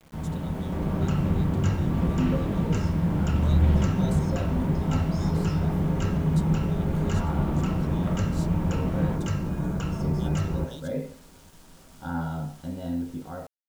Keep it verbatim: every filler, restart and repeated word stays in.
Right? Uh, and then with the R